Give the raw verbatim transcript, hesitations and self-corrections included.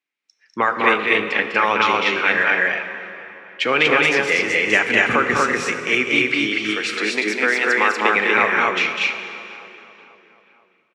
Marketing and Technology in Higher Ed. Joining us today is Daphne Perkins, the A V P for Student Experience Marketing and Outreach.